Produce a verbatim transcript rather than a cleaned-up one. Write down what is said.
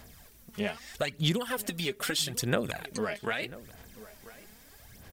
Yeah. Like, you don't have to be a Christian to know that. Right. Right?